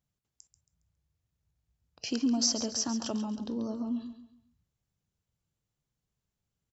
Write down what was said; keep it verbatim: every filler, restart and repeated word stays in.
фильмы с александром абдуловым